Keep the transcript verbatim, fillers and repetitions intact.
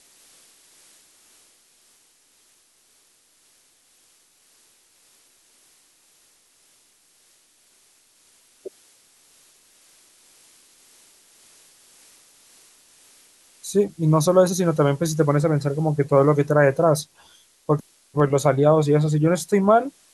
Sí, y no solo eso, sino también pues si te pones a pensar como que todo lo que trae detrás, porque pues los aliados y eso, si yo no estoy mal,